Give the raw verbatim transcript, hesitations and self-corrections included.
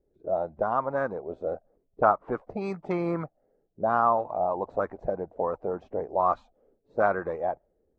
uh, dominant. It was a top fifteen team. Now uh, looks like it's headed for a third straight loss Saturday at